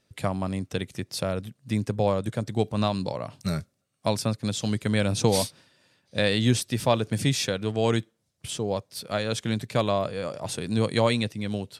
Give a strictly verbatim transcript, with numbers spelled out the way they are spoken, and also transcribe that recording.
kan man inte riktigt så här, det är inte bara, du kan inte gå på namn bara. Nej. Allsvenskan är så mycket mer än så. Eh, just i fallet med Fischer, då var det så att, nej, jag skulle inte kalla, alltså, nu, jag har ingenting emot